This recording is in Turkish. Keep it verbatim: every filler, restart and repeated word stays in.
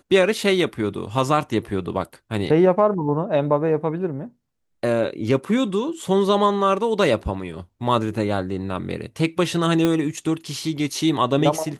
Bir ara şey yapıyordu. Hazard yapıyordu bak. Hani Şey yapar mı bunu? Mbappe yapabilir mi? e, yapıyordu. Son zamanlarda o da yapamıyor. Madrid'e geldiğinden beri. Tek başına hani öyle üç dört kişiyi geçeyim, adam Ya ama eksilteyim